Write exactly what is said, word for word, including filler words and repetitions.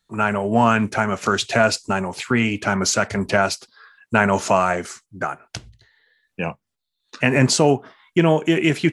nine oh one, time of first test, nine oh three, time of second test, nine oh five, done. Yeah. And, and so, you know, if you